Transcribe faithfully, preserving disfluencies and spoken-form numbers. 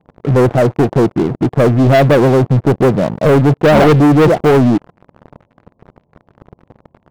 those high school coaches because you have that relationship with them. Oh, this guy yeah. will do this yeah. for you.